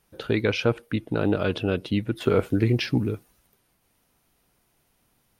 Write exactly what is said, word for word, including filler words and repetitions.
Trägerschaft bieten eine Alternative zur öffentlichen Schule.